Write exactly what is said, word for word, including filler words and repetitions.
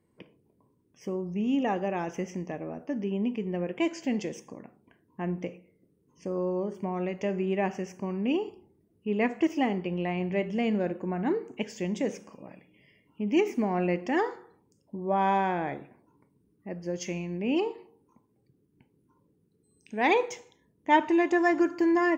So we లాగా రాసేసిన తర్వాత దీన్ని కింద వరకు ఎక్స్టెండ్ చేసుకోవడం అంతే. So small letter V రాసేసుకోండి. ఈ left slanting line red line వరకు మనం ఎక్స్టెండ్ చేసుకోవాలి. ఇది స్మాల్ లెటర్ వై. అబ్జర్వ్ చేయండి. రైట్, క్యాపిటల్ లెటర్ వై గుర్తుందా?